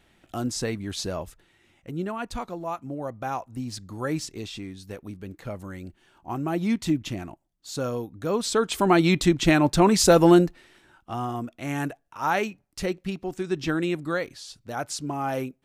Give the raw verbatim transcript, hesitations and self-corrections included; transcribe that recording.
unsave yourself. And you know, I talk a lot more about these grace issues that we've been covering on my YouTube channel. So go search for my YouTube channel, Tony Sutherland, um, and I take people through the journey of grace. That's my